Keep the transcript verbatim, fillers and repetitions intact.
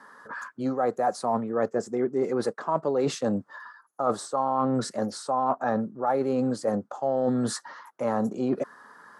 You write that psalm, you write this. They, they, it was a compilation of songs and song and writings and poems and